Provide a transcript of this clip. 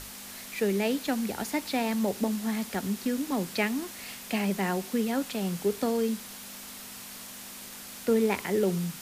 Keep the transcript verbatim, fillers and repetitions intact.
Rồi lấy trong giỏ xách ra một bông hoa cẩm chướng màu trắng, cài vào khuy áo tràng của tôi. Tôi lạ lùng